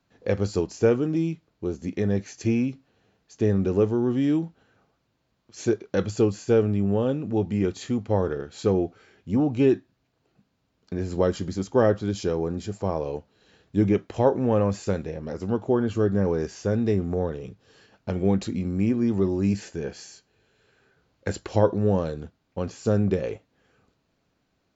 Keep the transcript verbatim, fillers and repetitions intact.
Episode seventy was the N X T Stand and Deliver review. Se- episode seventy-one will be a two-parter. So you will get, and this is why you should be subscribed to the show and you should follow, you'll get part one on Sunday. As I'm recording this right now, it is Sunday morning. I'm going to immediately release this as part one on Sunday.